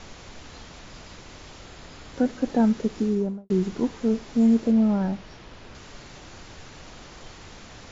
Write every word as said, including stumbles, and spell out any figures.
Только там какие я молюсь буквы, я не понимаю.